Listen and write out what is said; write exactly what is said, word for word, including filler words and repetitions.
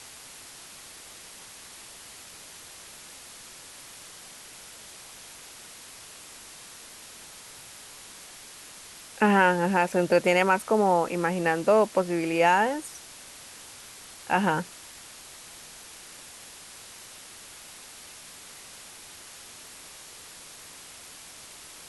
Ajá, ajá, se entretiene más como imaginando posibilidades. Ajá.